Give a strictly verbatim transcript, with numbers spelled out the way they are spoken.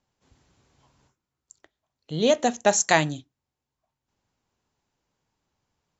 лето в тоскане